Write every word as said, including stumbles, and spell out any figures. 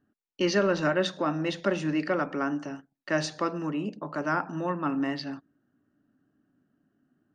És aleshores quan més perjudica la planta, que es pot morir o quedar molt malmesa.